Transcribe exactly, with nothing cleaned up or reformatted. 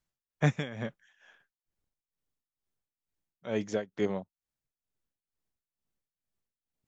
Exactement.